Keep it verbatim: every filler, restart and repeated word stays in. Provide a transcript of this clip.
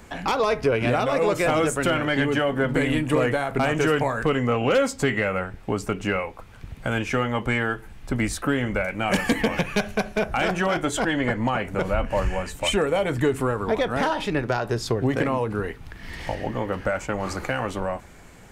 I like doing it. Yeah, I no, like looking at the different. I was trying to make a joke that being, enjoyed like, that, but I enjoyed putting the list together was the joke, and then showing up here to be screamed at. Not as funny. I enjoyed the screaming at Mike, though. That part was fun. Sure, that is good for everyone. I get right? passionate about this sort of we thing. We can all agree. Oh, we're going to get passionate once the cameras are off.